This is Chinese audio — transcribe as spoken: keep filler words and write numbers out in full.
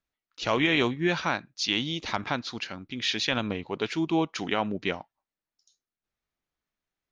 条约由约翰·杰伊谈判促成，并实现了美国的诸多主要目标。